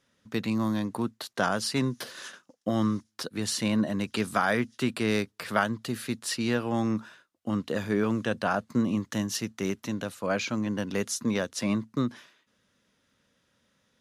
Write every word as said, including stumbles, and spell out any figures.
Bedingungen gut da sind. Und wir sehen eine gewaltige Quantifizierung und Erhöhung der Datenintensität in der Forschung in den letzten Jahrzehnten.